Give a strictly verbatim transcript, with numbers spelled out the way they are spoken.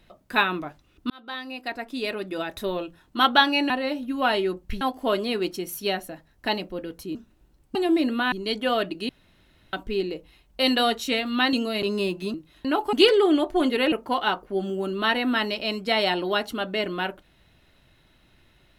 kamba. Mabang'e kata kiero jo atol. Mabang'e nare yuayo pi okonye weche siasa kane pod otin. Konyo min ma ne jodgi mapile. Endoche maning'o e ng'egi. Noko Gilu nopuonjore koa kuom wuon mare mane en jayal wach maber mar